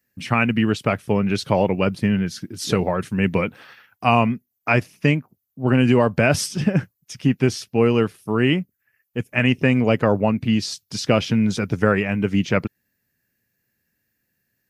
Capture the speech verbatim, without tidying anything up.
trying to be respectful and just call it a webtoon. It's it's so hard for me, but um, I think we're gonna do our best to keep this spoiler free. If anything, like our One Piece discussions at the very end of each episode